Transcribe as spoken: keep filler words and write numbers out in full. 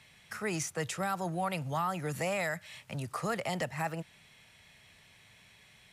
Increase the travel warning while you're there, and you could end up having